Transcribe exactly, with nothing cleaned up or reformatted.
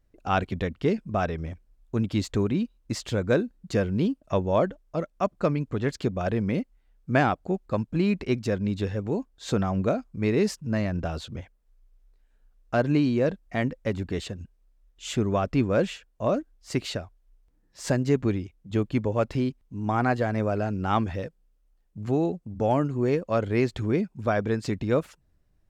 Architect के बारे में, उनकी स्टोरी, स्ट्रगल, जर्नी, अवार्ड और अपकमिंग प्रोजेक्ट्स के बारे में मैं आपको कंप्लीट एक जर्नी जो है वो सुनाऊंगा मेरे इस नए अंदाज में। अर्ली ईयर एंड एजुकेशन, शुरुआती वर्ष और शिक्षा। संजय पुरी, जो कि बहुत ही माना जाने वाला नाम है, वो बॉर्न हुए और रेज्ड हुए वाइब्रेंट सिटी ऑफ